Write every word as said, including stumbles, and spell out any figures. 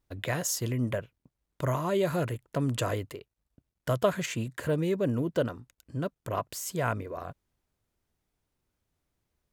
Gas cylinder प्रायः रिक्तं जायते, ततः शीघ्रमेव नूतनं न प्राप्स्यामि वा?